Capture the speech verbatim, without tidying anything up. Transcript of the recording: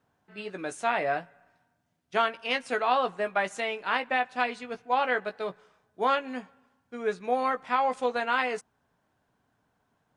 be the Messiah, John answered all of them by saying, I baptize you with water, but the one who is more powerful than I is